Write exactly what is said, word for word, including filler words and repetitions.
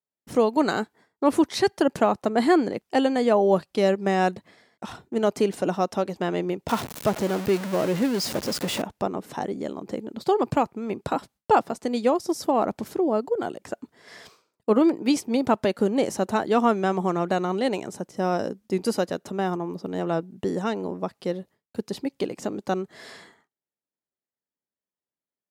frågorna. När man fortsätter att prata med Henrik. Eller när jag åker med, vid något tillfälle har tagit med mig min pappa till någon byggvaruhus för att jag ska köpa någon färg eller någonting. Då står de och pratar med min pappa fast det är jag som svarar på frågorna liksom. Och då, visst, min pappa är kunnig så att han, jag har med mig honom av den anledningen. Så att jag, det är inte så att jag tar med honom som en jävla bihang och vacker kuttersmycke liksom. Utan